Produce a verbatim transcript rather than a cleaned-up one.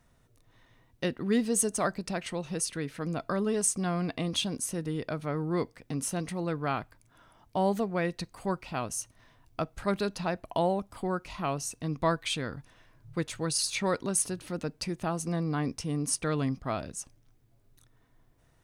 It revisits architectural history from the earliest known ancient city of Uruk in central Iraq, all the way to Cork House, a prototype all-cork house in Berkshire, which was shortlisted for the two thousand nineteen Sterling Prize.